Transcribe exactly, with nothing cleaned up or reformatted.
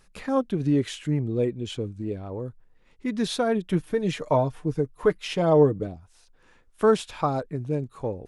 account of the extreme lateness of the hour, he decided to finish off with a quick shower bath, first hot and then cold.